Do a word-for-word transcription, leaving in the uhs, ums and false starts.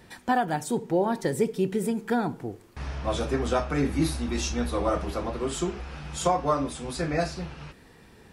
para dar suporte às equipes em campo. Nós já temos já previsto investimentos agora para o estado do Mato Grosso do Sul, só agora no segundo semestre,